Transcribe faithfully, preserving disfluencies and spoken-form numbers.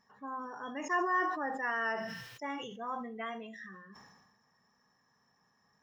พอเอ่อไม่ทราบว่าพอจะแจ้งอีกรอบหนึ่งได้ไหมคะ